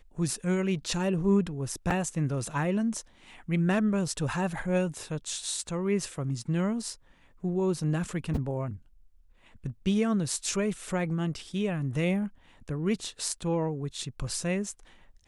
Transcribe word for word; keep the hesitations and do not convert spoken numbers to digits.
whose early childhood was passed in those islands, remembers to have heard such stories from his nurse, who was an African-born. But beyond a stray fragment here and there, the rich store which she possessed